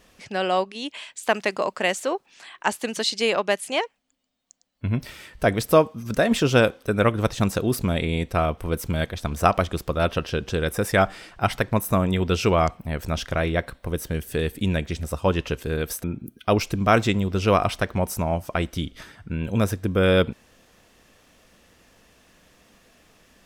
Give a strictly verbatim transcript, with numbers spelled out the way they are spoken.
technologii z tamtego okresu, a z tym, co się dzieje obecnie? Mhm. Tak, wiesz co, wydaje mi się, że ten rok dwa tysiące ósmy i ta powiedzmy jakaś tam zapaść gospodarcza czy, czy recesja aż tak mocno nie uderzyła w nasz kraj, jak powiedzmy w, w inne gdzieś na zachodzie, czy w, w, a już tym bardziej nie uderzyła aż tak mocno w I T. U nas jak gdyby